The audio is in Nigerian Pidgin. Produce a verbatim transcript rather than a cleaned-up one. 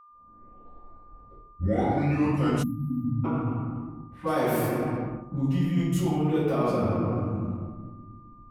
One million times five will give you two hundred thousand.